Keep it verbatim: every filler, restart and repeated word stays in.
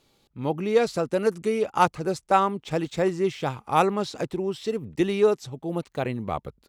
مغلیہ سلطنت گٔیہِ اتھ حدس تام چھلہِ چھلہِ زِ شاہ عالمس اتھِ روٗز صرف دِلٕے یٲژ حکوٗمت کرٕنہِ باپتھ۔